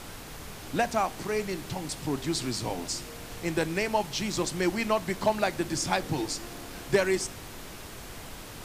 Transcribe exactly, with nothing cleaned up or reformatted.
Let our praying in tongues produce results. In the name of Jesus, may we not become like the disciples. There is